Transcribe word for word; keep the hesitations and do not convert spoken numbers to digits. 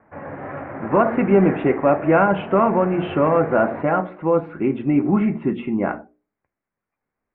Wosebje mje překwapja, što woni wšo za serbstwo w srjedźnej Łužicy činja.